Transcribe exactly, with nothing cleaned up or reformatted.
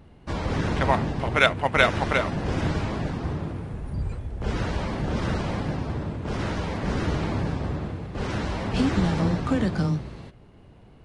Come on, pump it out, pump it out, pump it out. Heat level critical.